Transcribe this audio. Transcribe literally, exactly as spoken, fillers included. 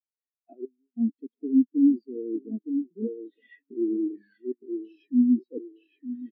en quatre-vingt-quinze vingt et un, et je suis là-dessus